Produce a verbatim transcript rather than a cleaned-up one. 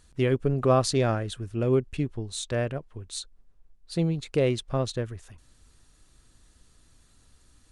The open, glassy eyes with lowered pupils stared upwards, seeming to gaze past everything.